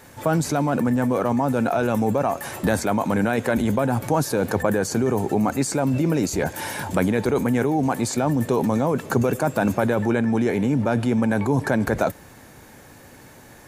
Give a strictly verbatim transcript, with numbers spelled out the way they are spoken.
Fan selamat menyambut Ramadan Al-Mubarak dan selamat menunaikan ibadah puasa kepada seluruh umat Islam di Malaysia. Baginda turut menyeru umat Islam untuk mengaud keberkatan pada bulan mulia ini bagi meneguhkan ketakwaan